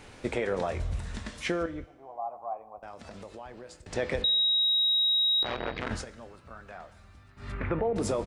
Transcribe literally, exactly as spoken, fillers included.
indicator light. Sure, you can do a lot of riding without them, but why risk the ticket? The turn signal was burned out. If the bulb is open,